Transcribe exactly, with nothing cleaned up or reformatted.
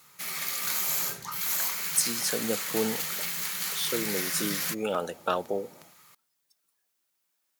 資質一般，雖未至於壓力爆煲